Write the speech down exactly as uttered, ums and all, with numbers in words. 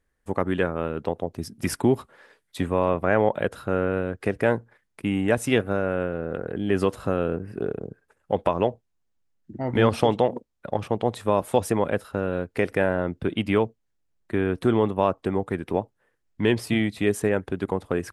vocabulaire euh, dans ton dis- discours, tu vas vraiment être euh, quelqu'un qui attire euh, les autres euh, euh, en parlant. Ah, Mais bien en sûr. chantant, en chantant, tu vas forcément être euh, quelqu'un un peu idiot, que tout le monde va te moquer de toi, même si tu essayes un peu de contrôler